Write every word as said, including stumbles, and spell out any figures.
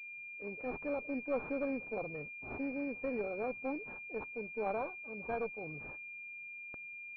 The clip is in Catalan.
En cas que la puntuació de l'informe sigui inferior a deu punts, es puntuarà amb zero punts.